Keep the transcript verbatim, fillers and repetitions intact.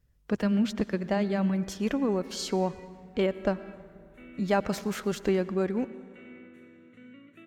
Потому что когда я монтировала все это, я послушала, что я говорю,